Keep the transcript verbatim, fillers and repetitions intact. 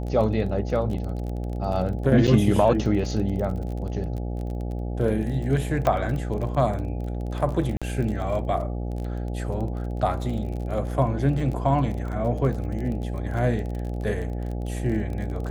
教练来教你的。啊、呃，比起羽毛球也是一样的，我觉得。对，尤其是打篮球的话，它不仅是你要把球打进呃放扔进筐里，你还要会怎么运球，你还得去那个